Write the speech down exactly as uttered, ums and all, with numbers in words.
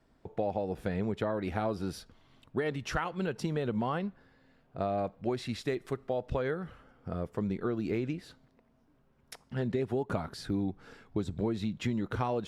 Football Hall of Fame, which already houses Randy Troutman, a teammate of mine, uh, Boise State football player uh, from the early eighties, and Dave Wilcox, who was a Boise Junior College